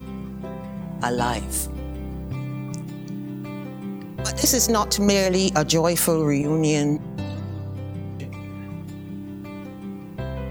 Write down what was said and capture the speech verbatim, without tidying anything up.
alive. But this is not merely a joyful reunion.